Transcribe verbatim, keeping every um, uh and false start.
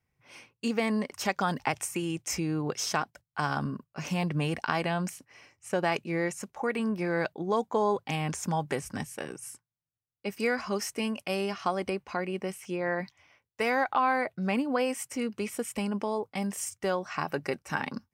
Even check on Etsy to shop um, handmade items so that you're supporting your local and small businesses. If you're hosting a holiday party this year, there are many ways to be sustainable and still have a good time.